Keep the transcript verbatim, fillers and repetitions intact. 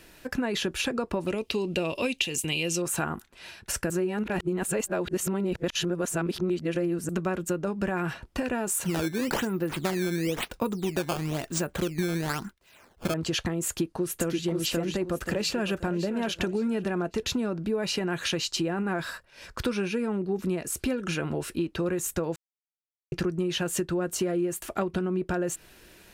jak najszybszego powrotu do ojczyzny Jezusa. Wskazując na został w moich pierwszych samych myśli, że jest bardzo dobra. Teraz największym wyzwaniem jest odbudowanie zatrudnienia. Franciszkański kustosz Ziemi Świętej podkreśla, że pandemia szczególnie dramatycznie odbiła się na chrześcijanach, którzy żyją głównie z pielgrzymów i turystów. Trudniejsza sytuacja jest w autonomii Palestyny.